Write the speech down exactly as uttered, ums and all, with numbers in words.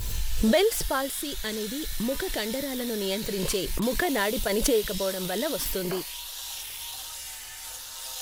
Bells palsy అనేది ముఖ కండరాలను నియంత్రించే ముఖ నాడి పనిచేయకపోవడం వల్ల వస్తుంది.